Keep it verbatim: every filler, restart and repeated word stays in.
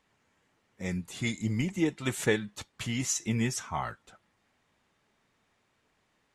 And he immediately felt peace in his heart.